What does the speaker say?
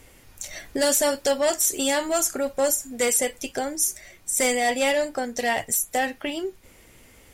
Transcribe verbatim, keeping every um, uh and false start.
Los Autobots y ambos grupos Decepticons se aliaron contra Starscream.